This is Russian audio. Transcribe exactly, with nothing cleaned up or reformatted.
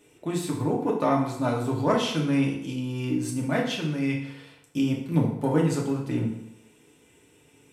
якусь групу, там, не знаю, з Угорщини і з Німеччини, і ну, повинні заплатити їм.